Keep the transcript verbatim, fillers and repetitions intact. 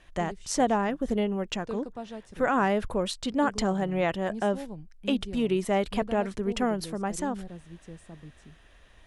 "That," said I, with an inward chuckle, for I, of course, did not tell Henrietta of eight beauties I had kept out of the returns for myself.